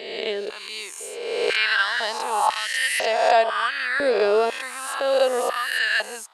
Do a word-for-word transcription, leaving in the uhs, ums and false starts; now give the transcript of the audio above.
And even on it, I one year ago after he was so unresponsive at his